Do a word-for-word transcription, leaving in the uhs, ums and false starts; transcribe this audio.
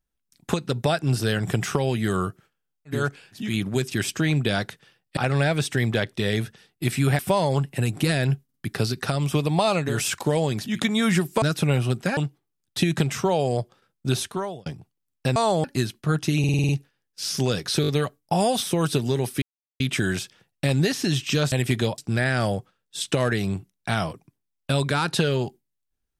put the buttons there and control your, your speed with your Stream Deck. I don't have a Stream Deck, Dave. If you have a phone, and again, because it comes with a monitor, scrolling, you can use your phone. That's what I was with that to control the scrolling. And the phone is pretty slick. So there are all sorts of little features. And this is just, and if you go now starting out, Elgato